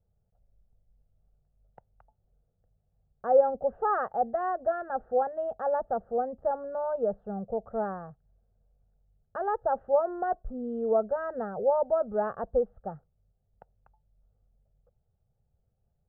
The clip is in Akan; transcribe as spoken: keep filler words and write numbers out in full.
Ayɔnkofa a ɛda Ghanafoɔ ne Alatafoɔ ntam no yɛ soronko koraa. Alatafoɔ mma pii wɔ Ghana wɔrebɔ bra apɛ sika.